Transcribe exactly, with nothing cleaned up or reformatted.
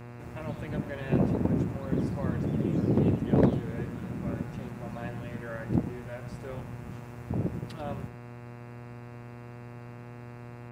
I don't think I'm going to add too much more as far as paint detail to it. If I change my mind later, I can do that still. Um,